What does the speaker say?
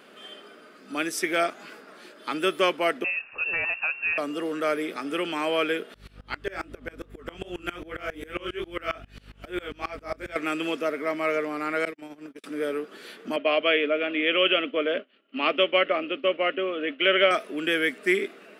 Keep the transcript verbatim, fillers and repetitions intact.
మనిషిగా అందరితో పాటు అందరూ ఉండాలి, అందరూ మా వాళ్ళు అంటే అంత పెద్ద కుటుంబం ఉన్నా కూడా ఏ రోజు కూడా అది మా తాతగారు నందమూరి తారక రామారావు గారు, మా నాన్నగారు మోహన్ కృష్ణ గారు, మా బాబాయ్ ఇలాగని ఏ రోజు అనుకోలే. మాతో పాటు అందరితో పాటు రెగ్యులర్గా ఉండే వ్యక్తి